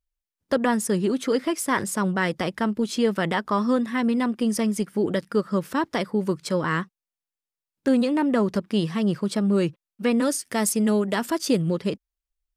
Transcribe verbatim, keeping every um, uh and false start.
Tập đoàn sở hữu chuỗi khách sạn Sòng Bài tại Campuchia và đã có hơn hai mươi năm kinh doanh dịch vụ đặt cược hợp pháp tại khu vực châu Á. Từ những năm đầu thập kỷ hai nghìn không trăm mười, Venus Casino đã phát triển một hệ